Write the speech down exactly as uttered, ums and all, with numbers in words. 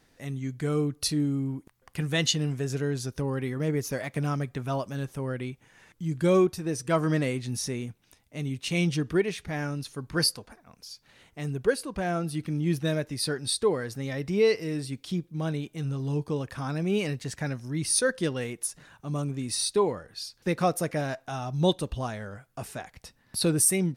and you go to Convention and Visitors Authority, or maybe it's their Economic Development Authority. You go to this government agency and you change your British pounds for Bristol pounds. And the Bristol pounds, you can use them at these certain stores. And the idea is you keep money in the local economy and it just kind of recirculates among these stores. They call it like a, a multiplier effect. So the same